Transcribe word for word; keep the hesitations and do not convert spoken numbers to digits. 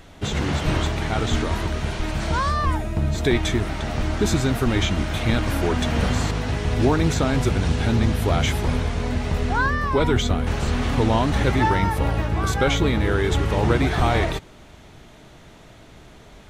History's most catastrophic event. Stay tuned. This is information you can't afford to miss. Warning signs of an impending flash flood. Weather signs. Prolonged heavy rainfall, especially in areas with already high